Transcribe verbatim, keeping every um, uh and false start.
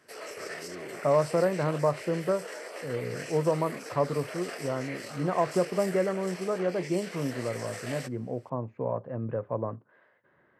Galatasaray'ın da hani baktığımda e, o zaman kadrosu yani yine altyapıdan gelen oyuncular ya da genç oyuncular vardı. Ne bileyim Okan, Suat, Emre falan.